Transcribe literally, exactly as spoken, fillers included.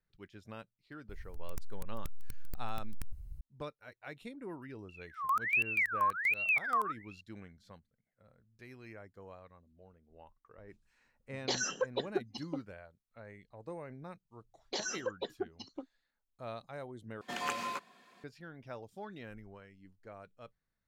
which is not hear the show while it's going on. Um, but I, I came to a realization, which is that uh, I already was doing something. Uh, daily, I go out on a morning walk, right? And and when I do that, I although I'm not required to, uh, I always marry. Because here in California, anyway, you've got up